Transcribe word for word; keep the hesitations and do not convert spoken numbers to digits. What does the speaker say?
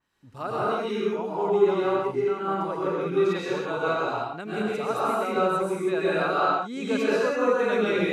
ಭಾರತೀಯ Cambodia Vietnam ಅಥವಾ ಇಂಡೋನೇಷ್ಯಾಕ್ಕೆ ಹೋದಾಗ ನಮ್ಗೆ ಜಾಸ್ತಿ ಲಾಭ ಸಿಗುತ್ತೆ ಅಂತ ಈಗ